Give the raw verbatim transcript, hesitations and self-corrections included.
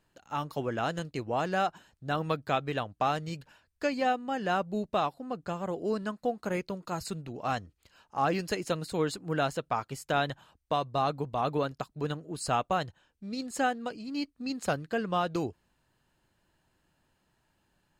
ang kawalan ng tiwala ng magkabilang panig kaya malabo pa kung magkakaroon ng konkretong kasunduan. Ayon sa isang source mula sa Pakistan, pabago-bago ang takbo ng usapan, minsan mainit, minsan kalmado.